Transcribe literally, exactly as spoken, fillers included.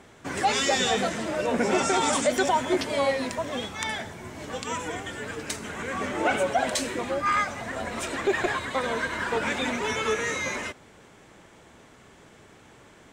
Itu pasti di pagi.